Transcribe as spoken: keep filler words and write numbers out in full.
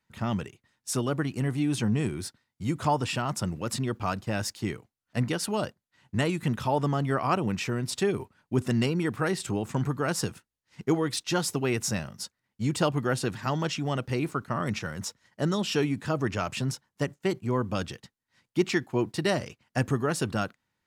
Comedy, celebrity interviews, or news, you call the shots on what's in your podcast queue. And guess what? Now you can call them on your auto insurance too, with the Name Your Price tool from Progressive. It works just the way it sounds. You tell Progressive how much you want to pay for car insurance, and they'll show you coverage options that fit your budget. Get your quote today at Progressive dot com.